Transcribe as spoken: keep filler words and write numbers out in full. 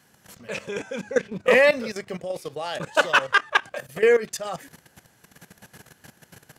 no and he's a compulsive liar, so very tough.